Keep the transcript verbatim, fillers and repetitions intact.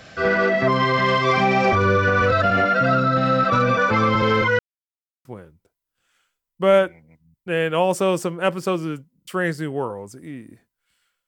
Twin. But and also some episodes of Strange New Worlds. E.